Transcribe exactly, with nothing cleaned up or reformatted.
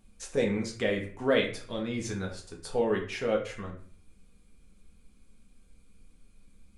Things gave great uneasiness to Tory churchmen.